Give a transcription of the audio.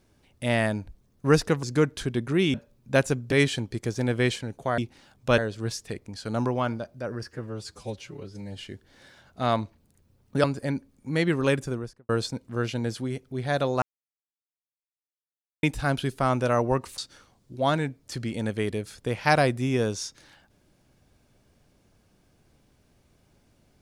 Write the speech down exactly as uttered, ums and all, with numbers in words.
And risk averse is good to a degree. That's a innovation because innovation requires but risk taking. So number one, that, that risk averse culture was an issue. Um, we, and maybe related to the risk averse version is we, we had a lot. Many times we found that our workforce wanted to be innovative. They had ideas.